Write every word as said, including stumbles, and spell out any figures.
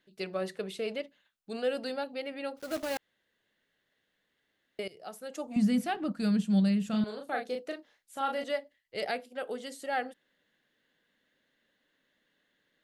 başka bir şeydir. Bunları duymak beni bir noktada bayağı e, aslında çok yüzeysel bakıyormuşum olaya, şu an onu fark ettim. Sadece e, erkekler oje sürermiş.